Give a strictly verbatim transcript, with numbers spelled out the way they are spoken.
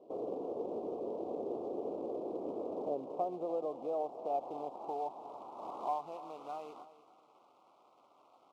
And tons of little gills stacked in this pool, all hitting at night.